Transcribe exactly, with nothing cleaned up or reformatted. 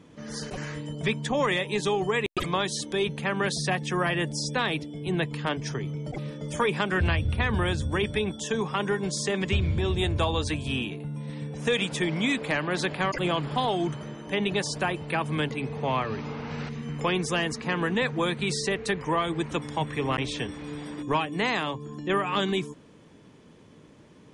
Victoria is already the most speed camera saturated state in the country. three hundred and eight cameras reaping two hundred and seventy million dollars a year. thirty-two new cameras are currently on hold pending a state government inquiry. Queensland's camera network is set to grow with the population. Right now, there are only